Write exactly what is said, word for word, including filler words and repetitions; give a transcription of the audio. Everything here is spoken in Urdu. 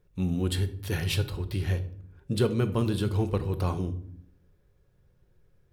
مجھے دہشت ہوتی ہے جب میں بند جگہوں پر ہوتا ہوں۔